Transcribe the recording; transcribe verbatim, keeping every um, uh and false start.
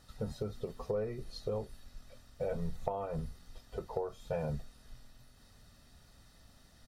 consist of clay, silt, and fine to coarse sand.